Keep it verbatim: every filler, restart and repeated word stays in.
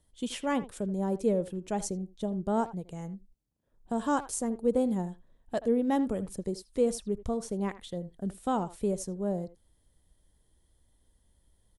She shrank from the idea of addressing John Barton again. Her heart sank within her at the remembrance of his fierce repulsing action and far fiercer word.